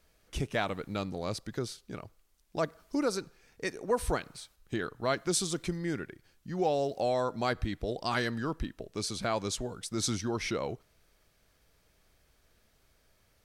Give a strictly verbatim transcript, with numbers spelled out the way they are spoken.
kick out of it nonetheless because, you know, like who doesn't, it, we're friends here, right? This is a community. You all are my people. I am your people. This is how this works. This is your show.